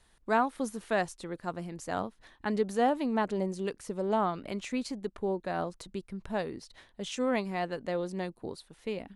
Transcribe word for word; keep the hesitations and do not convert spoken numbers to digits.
Ralph was the first to recover himself, and observing Madeleine's looks of alarm, entreated the poor girl to be composed, assuring her that there was no cause for fear.